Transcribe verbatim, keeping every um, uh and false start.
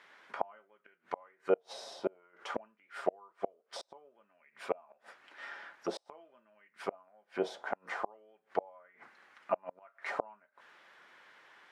piloted by this uh, twenty-four volt solenoid valve. The solenoid valve is controlled by an electronic